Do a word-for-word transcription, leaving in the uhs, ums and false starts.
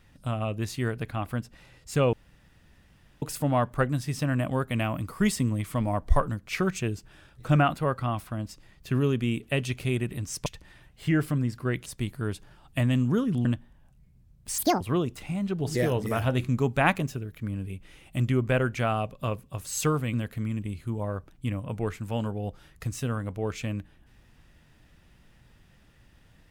uh, this year at the conference. So folks from our Pregnancy Center network and now increasingly from our partner churches come out to our conference to really be educated, inspired, hear from these great speakers, and then really learn skills, really tangible skills yeah, yeah. about how they can go back into their community and do a better job of of serving their community who are, you know, abortion vulnerable, considering abortion.